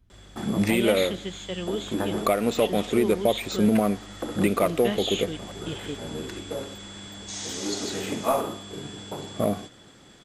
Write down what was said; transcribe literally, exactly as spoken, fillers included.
Viile care nu s-au construit de fapt și sunt numai din carton făcute. Ah.